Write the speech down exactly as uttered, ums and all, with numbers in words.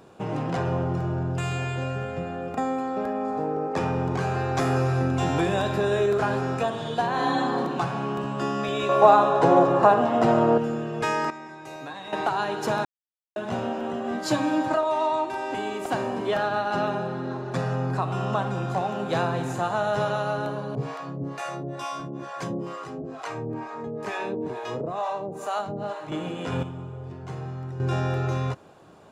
เมื่อเคยรักกันแล้วมันมีความผูกพันแม้ตายจากฉันพร้อมที่สัญญาคำมั่นของยายสาคือผู้รอสามี